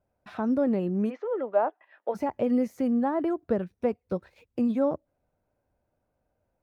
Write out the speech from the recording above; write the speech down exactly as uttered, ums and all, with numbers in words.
trabajando en el mismo lugar, o sea, el escenario perfecto. Y yo